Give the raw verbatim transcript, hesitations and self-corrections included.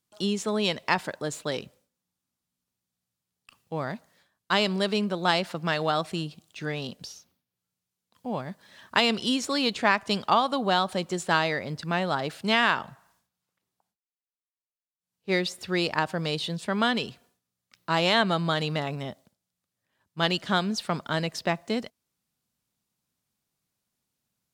easily and effortlessly. Or, I am living the life of my wealthy dreams. Or, I am easily attracting all the wealth I desire into my life now. Here's three affirmations for money. I am a money magnet. Money comes from unexpected